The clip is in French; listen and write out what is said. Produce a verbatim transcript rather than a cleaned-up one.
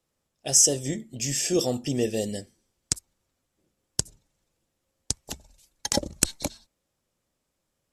À sa vue, du feu remplit mes veines.